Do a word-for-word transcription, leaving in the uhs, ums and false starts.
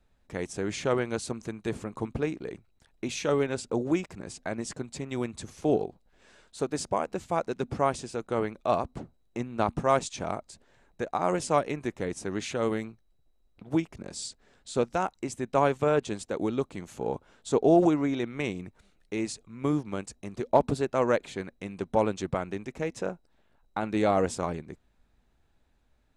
Okay, so it's showing us something different completely. It's showing us a weakness and it's continuing to fall. So despite the fact that the prices are going up in that price chart, the R S I indicator is showing weakness. So that is the divergence that we're looking for. So all we really mean is movement in the opposite direction in the Bollinger Band indicator and the R S I indicator.